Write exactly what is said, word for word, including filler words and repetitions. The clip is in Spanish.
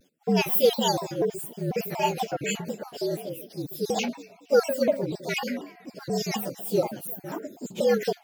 una serie de diferentes románticos que ellos quisieran, todos se lo publicaron y ponían las opciones, ¿no? Y creo que